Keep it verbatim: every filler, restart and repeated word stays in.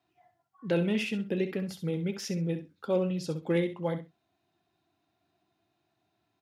Dalmatian pelicans may mix in with colonies of great white.